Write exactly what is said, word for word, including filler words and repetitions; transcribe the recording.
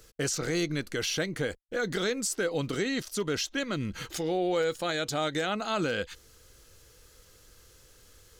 Es regnet Geschenke. Er grinste und rief zu bestimmen: Frohe Feiertage an alle!